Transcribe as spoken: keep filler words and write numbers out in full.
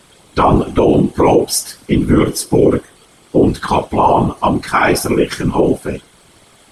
dann Dompropst in Würzburg und Kaplan am Kaiserlichen Hofe.